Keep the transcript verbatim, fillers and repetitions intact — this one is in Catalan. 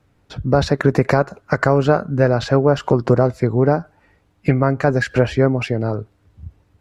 Va ser criticat a causa de la seva escultural figura i manca d'expressió emocional.